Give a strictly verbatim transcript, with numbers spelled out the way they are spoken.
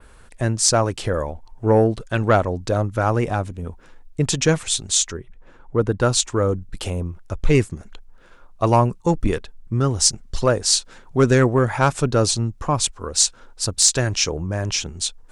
and Sally Carrol rolled and rattled down Valley Avenue into Jefferson Street, where the dust road became a pavement, along Opiate Millicent Place, where there were half a dozen prosperous, substantial mansions,